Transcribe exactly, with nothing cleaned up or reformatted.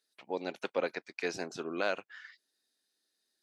ponerte para que te quedes en el celular.